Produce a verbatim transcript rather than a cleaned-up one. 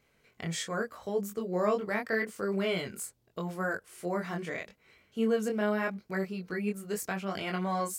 And Shork holds the world record for wins, over four hundred. He lives in Moab, where he breeds the special animals,